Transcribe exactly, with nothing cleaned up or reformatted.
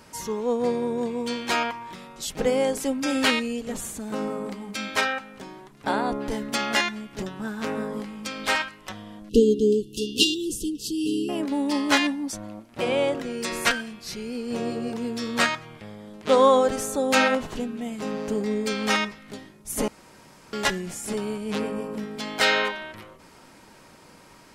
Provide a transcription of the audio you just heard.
Sou desprezo e humilhação, até muito mais. Tudo que nós sentimos, ele sentiu. Dor e sofrimento sem merecer.